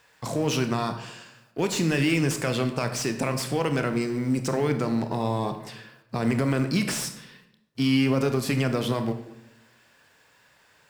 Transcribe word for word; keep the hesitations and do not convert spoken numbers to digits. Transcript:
Похожий на... Очень навеянный, скажем так, трансформером и метроидом Мегамен Икс. И вот эта вот фигня должна была